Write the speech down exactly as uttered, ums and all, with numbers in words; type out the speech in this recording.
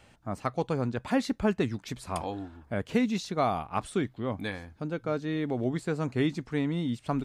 사 쿼터 현재 팔십팔 대 육십사. 어우. 케이지씨가 앞서 있고요. 네. 현재까지 뭐 모비스에선 게이지 프레임이 이십삼